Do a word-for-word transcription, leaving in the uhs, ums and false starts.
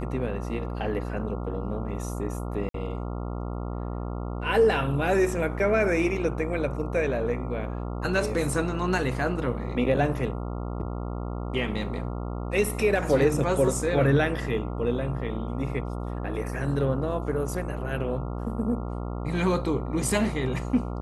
¿Qué te iba a decir? Alejandro, pero no, es este... ¡A la madre! Se me acaba de ir y lo tengo en la punta de la lengua. Andas es... pensando en un Alejandro, güey. Miguel Ángel. Bien, bien, bien. Es que era por eso, por, por el ángel, por el ángel. Y dije, Alejandro, no, pero suena raro. Y luego tú, Luis Ángel.